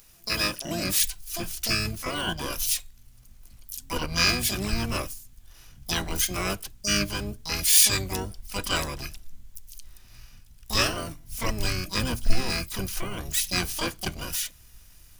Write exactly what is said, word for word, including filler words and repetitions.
and at least fifteen fire deaths. But amazingly enough, there was not even a single fatality. Data from the N F P A confirms the effectiveness